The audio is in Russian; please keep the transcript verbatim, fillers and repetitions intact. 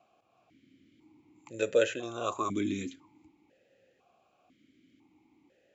да пошли нахуй блядь